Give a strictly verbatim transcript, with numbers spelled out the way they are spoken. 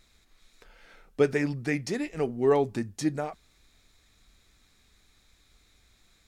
But they they did it in a world that did not